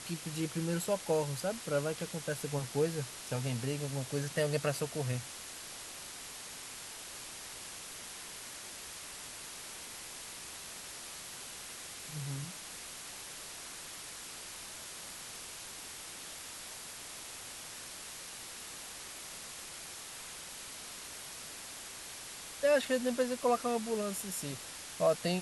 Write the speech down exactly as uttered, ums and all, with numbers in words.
equipe de primeiro socorro, sabe? Pra vai que acontece alguma coisa, se alguém briga, alguma coisa, tem alguém pra socorrer. Uhum. Eu acho que a gente nem precisa colocar uma ambulância assim. Ó, tem